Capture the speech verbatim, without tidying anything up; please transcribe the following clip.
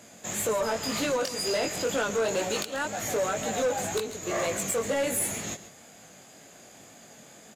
So hatujui what is next. Watu ambao in the big lab. So hatujui what is going to be next. So guys,